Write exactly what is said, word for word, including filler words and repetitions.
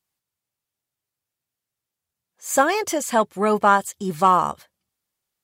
Scientists help robots evolve.